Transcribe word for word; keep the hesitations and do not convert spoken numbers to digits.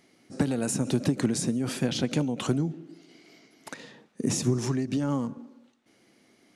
Appel à la sainteté que le Seigneur fait à chacun d'entre nous. Et si vous le voulez bien,